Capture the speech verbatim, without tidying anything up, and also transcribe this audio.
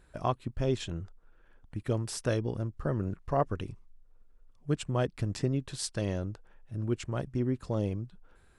occupation become stable and permanent property, which might continue to stand and which might be reclaimed